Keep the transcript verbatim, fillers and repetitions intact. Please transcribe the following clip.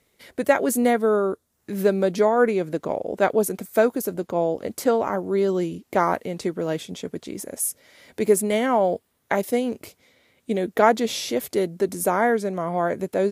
But that was never the majority of the goal. That wasn't the focus of the goal until I really got into relationship with Jesus. Because now I think, you know, God just shifted the desires in my heart that those